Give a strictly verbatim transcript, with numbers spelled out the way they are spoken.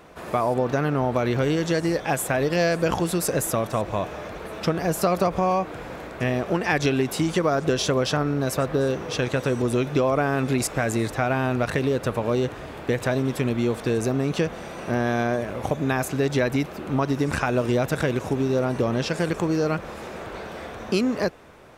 و آوردن نوآوری‌های جدید از طریق به خصوص استارتاپ ها، چون استارتاپ ها اون اجیلیتی که باید داشته باشن نسبت به شرکت های بزرگ دارن، ریسک پذیرترن و خیلی اتفاقای بهتری میتونه بیفته. ضمن اینکه خب نسل جدید ما دیدیم خلاقیت خیلی خوبی دارن، دانش خیلی خوبی دارن. این